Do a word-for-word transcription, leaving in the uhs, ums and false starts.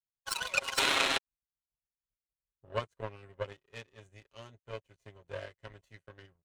What's going on, everybody? It is the Unfiltered Single Dad coming to you from a